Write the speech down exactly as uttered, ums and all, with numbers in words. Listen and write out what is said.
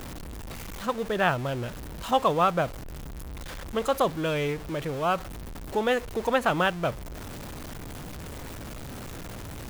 ถ้ากูไปด่ามันอะเท่ากับว่าแบบมันก็จบเลยหมายถึงว่ากูไม่กูก็ไม่สามารถแบบ